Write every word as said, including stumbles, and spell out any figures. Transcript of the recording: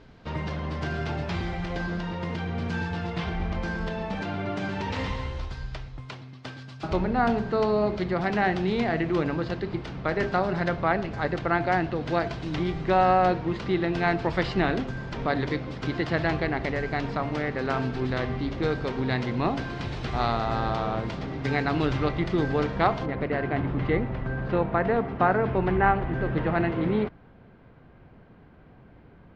Pemenang untuk kejohanan ni ada dua. Nombor satu, pada tahun hadapan ada perangkaan untuk buat Liga Gusti Lengan Profesional. Kita cadangkan akan diadakan somewhere dalam bulan tiga ke bulan lima uh, dengan nama Zloty Tour World Cup yang akan diadakan di Kuching. So pada para pemenang untuk kejohanan ini